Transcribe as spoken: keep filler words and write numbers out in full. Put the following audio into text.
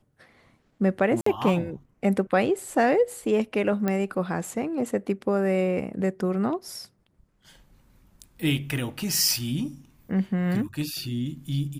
Me parece que en, Wow. en tu país, ¿sabes? Si es que los médicos hacen ese tipo de, de turnos. Eh, creo que sí. Ujú. Creo que sí.